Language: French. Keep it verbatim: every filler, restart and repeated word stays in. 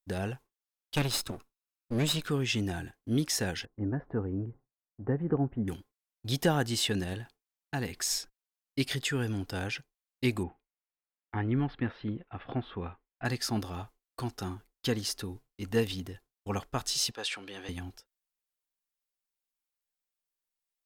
Dahl, Callisto. Musique originale, mixage et mastering, David Rampillon. Guitare additionnelle, Alex. Écriture et montage, Ego. Un immense merci à François, Alexandra, Quentin, Callisto et David pour leur participation bienveillante.